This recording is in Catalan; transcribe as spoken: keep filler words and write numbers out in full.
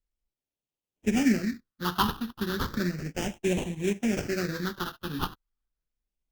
Finalment, la pasta es cobreix cremositat i la congela i la seva aroma característic.